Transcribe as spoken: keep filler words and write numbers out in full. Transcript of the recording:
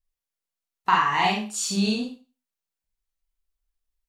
白棋，